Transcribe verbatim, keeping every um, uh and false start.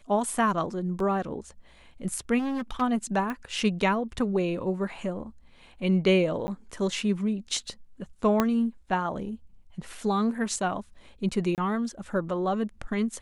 all saddled and bridled, and springing upon its back, she galloped away over hill and dale till she reached the thorny valley, and flung herself into the arms of her beloved prince